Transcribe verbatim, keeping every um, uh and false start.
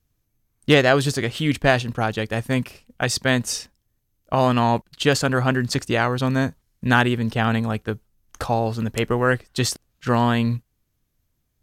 yeah, that was just like a huge passion project. I think I spent, all in all, just under one hundred sixty hours on that, not even counting like the calls and the paperwork, just drawing